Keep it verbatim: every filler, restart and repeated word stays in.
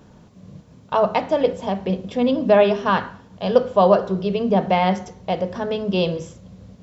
our athletes have been training very hard and look forward to giving their best at the coming Games